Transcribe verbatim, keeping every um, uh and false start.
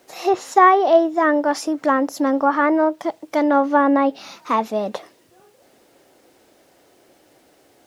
Hithau ei ddangos i blant mewn gwahanol ganolfannau hefyd.